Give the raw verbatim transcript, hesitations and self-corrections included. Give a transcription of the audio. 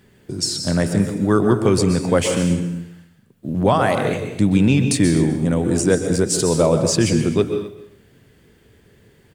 And I think we're, we're posing the question, why do we need to, you know, is that, is that still a valid decision? But let,